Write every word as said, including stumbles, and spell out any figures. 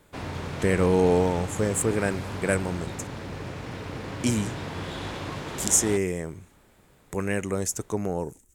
Pero fue, fue gran, gran momento. Y quise ponerlo esto como